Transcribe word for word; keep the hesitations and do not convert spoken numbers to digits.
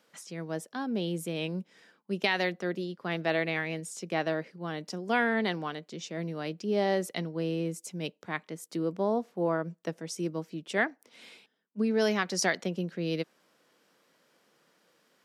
Last year was amazing. We gathered thirty equine veterinarians together who wanted to learn and wanted to share new ideas and ways to make practice doable for the foreseeable future. We really have to start thinking creative.